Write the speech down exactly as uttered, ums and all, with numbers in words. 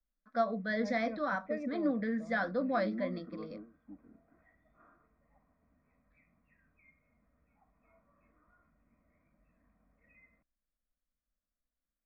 आपका उबल जाए तो आप अच्छा ये उसमें बहुत नूडल्स अच्छा डाल दो है, बॉईल करने नूडल्स के लिए। नूडल्स जी।